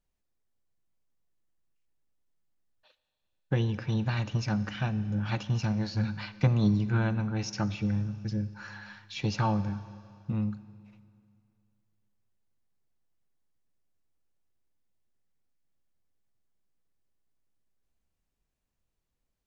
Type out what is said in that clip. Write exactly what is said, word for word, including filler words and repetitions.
可以可以，那还挺想看的，还挺想就是跟你一个那个小学或者学校的，嗯。